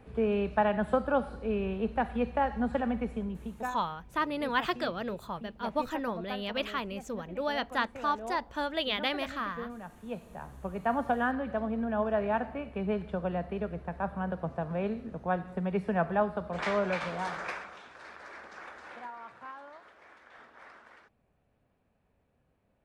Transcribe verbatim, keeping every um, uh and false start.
para nosotros eh, esta fiesta no solamente significa ขอทราบนิดนึงว่าถ้าเกิดว่าหนูขอแบบเอาพวกขนมอะไรเงี้ยไปถ่ายในสวนด้วยแบบจัดพร็อพจัดเพิร์ฟอะไรเงี้ยได้ไหมคะ porque estamos hablando y estamos viendo una obra de arte que es del chocolatero que está acá Fernando Costabel, lo cual se merece un aplauso por todo lo que ha